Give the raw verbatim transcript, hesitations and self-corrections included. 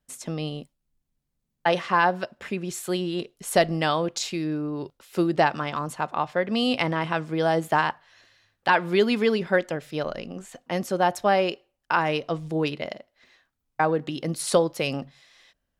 to me. I have previously said no to food that my aunts have offered me, and I have realized that that really, really hurt their feelings. And so that's why I avoid it. I would be insulting